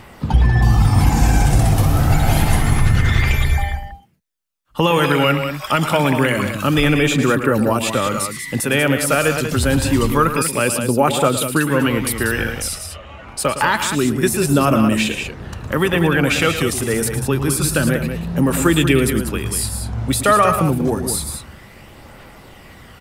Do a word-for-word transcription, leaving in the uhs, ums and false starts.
Hello everyone, I'm Colin Graham. I'm the animation director on Watch Dogs, and today I'm excited to present to you a vertical slice of the Watch Dogs free roaming experience. So actually, this is not a mission. Everything we're going to showcase today is completely systemic, and we're free to do as we please. We start off in the wards.